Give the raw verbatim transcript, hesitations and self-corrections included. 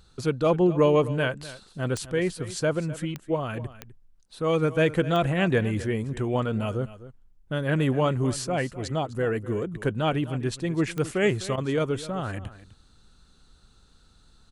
was a double row of nets and a space of seven feet wide, so that they could not hand anything to one another, and any one whose sight was not very good could not even distinguish the face on the other side.